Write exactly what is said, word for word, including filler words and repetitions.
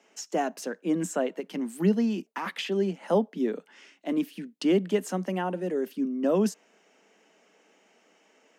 steps or insight that can really actually help you. And if you did get something out of it, or if you know